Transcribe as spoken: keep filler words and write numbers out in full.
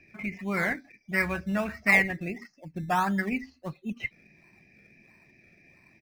his work, there was no stand at least of the boundaries of each